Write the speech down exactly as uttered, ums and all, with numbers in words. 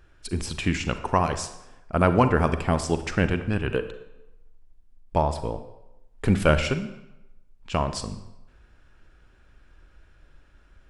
institution of Christ, and I wonder how the Council of Trent admitted it. Boswell. Confession? Johnson.